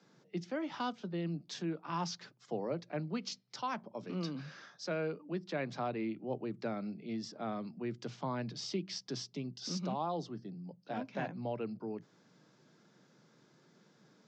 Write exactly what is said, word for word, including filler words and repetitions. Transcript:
it's very hard for them to ask for it and which type of it. Mm. So with James Hardie, what we've done is um, we've defined six distinct mm-hmm. styles within that, okay. that modern broad